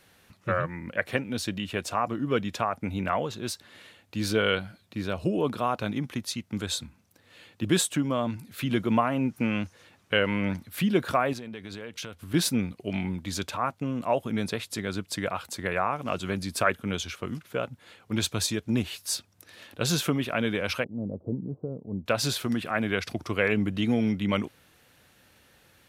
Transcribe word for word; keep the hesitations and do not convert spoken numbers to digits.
mhm. ähm, Erkenntnisse, die ich jetzt habe über die Taten hinaus, ist diese, dieser hohe Grad an implizitem Wissen. Die Bistümer, viele Gemeinden, ähm, viele Kreise in der Gesellschaft wissen um diese Taten, auch in den sechziger, siebziger, achtziger Jahren, also wenn sie zeitgenössisch verübt werden, und es passiert nichts. Das ist für mich eine der erschreckenden Erkenntnisse und das ist für mich eine der strukturellen Bedingungen, die man